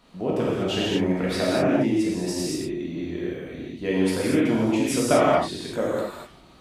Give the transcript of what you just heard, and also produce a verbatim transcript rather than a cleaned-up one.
Вот и в отношении моей профессиональной деятельности, и я не устаю этому учиться там. То есть это как